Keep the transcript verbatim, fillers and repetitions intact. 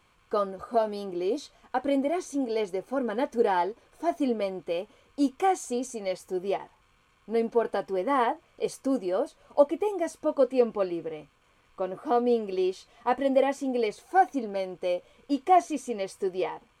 Con Home English aprenderás inglés de forma natural, fácilmente y casi sin estudiar. No importa tu edad, estudios o que tengas poco tiempo libre. Con Home English aprenderás inglés fácilmente y casi sin estudiar.